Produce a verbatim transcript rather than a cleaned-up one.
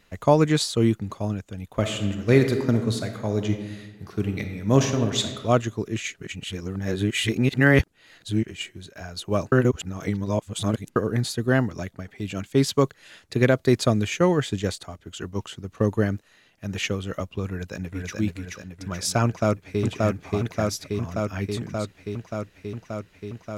psychologist, so you can call in with any questions related to clinical psychology, including any emotional or psychological issues as well. Or Instagram or like my page on Facebook to get updates on the show or suggest topics or books for the program. And the shows are uploaded at the end of each week to my SoundCloud page, Cloud page, Cloud page, Cloud page, Cloud page, Cloud page, Cloud page, Cloud page.